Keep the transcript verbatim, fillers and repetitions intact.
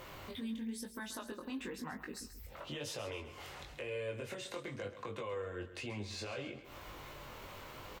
To introduce the first topic of interest, Marcus. Yes, Annie. Uh, the first topic that caught our team's eye